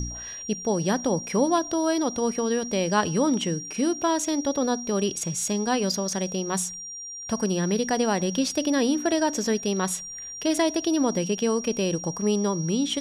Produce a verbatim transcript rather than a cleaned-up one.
一方、野党共和党への投票予定が よんじゅうきゅうパーセント となっており、接戦が予想されています。特にアメリカでは歴史的なインフレが続いています。経済的にも打撃を受けている国民の民主